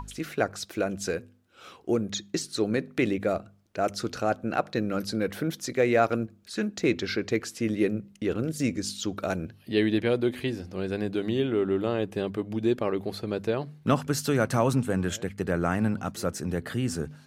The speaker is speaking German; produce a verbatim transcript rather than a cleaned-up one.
als die Flachspflanze und ist somit billiger. Dazu traten ab den neunzehnhundertfünfziger Jahren synthetische Textilien ihren Siegeszug an. Il y a eu des périodes de crise. Dans les années deux mille, le lin était un peu boudé par le consommateur. Noch bis zur Jahrtausendwende steckte der Leinenabsatz in der Krise.